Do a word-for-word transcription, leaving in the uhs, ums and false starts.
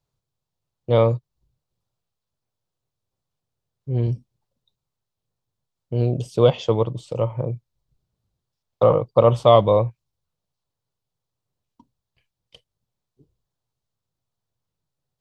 اه. مم. مم. بس وحشة برضو الصراحة يعني. قرار قرار صعب اه.